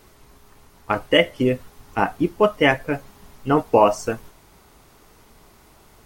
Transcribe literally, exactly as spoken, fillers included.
Até que a hipoteca não possa